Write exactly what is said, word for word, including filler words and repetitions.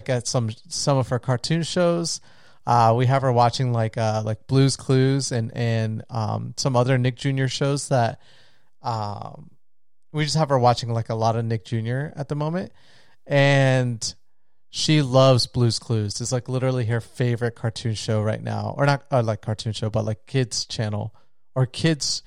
at some some of her cartoon shows. Uh, we have her watching like uh, like Blue's Clues and and um, some other Nick Junior shows that um, we just have her watching like a lot of Nick Junior at the moment, and she loves Blue's Clues. It's like literally her favorite cartoon show right now, or not uh, like cartoon show, but like kids channel or kids